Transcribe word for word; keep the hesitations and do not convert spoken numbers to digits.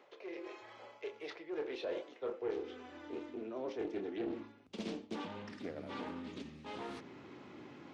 Es que, es que yo deprisa y claro, pues no se entiende bien. Qué agradable.